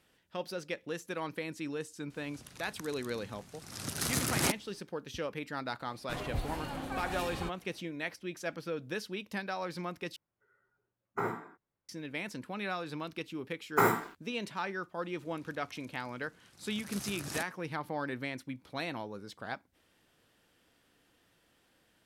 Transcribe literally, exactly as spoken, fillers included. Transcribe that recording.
helps us get listed on fancy lists and things. That's really, really helpful. You can financially support the show at patreon.com slash Jeff Stormer. five dollars a month gets you next week's episode this week. ten dollars a month gets you in advance, and twenty dollars a month gets you a picture of the entire Party of One production calendar, so you can see exactly how far in advance we plan all of this crap.